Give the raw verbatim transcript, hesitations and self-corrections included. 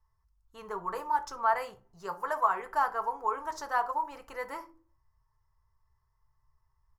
இந்த உடை மாற்றும் அறை எவ்வளவு அழுக்காகவும் ஒழுங்கற்றதாகவும் இருக்கிறது.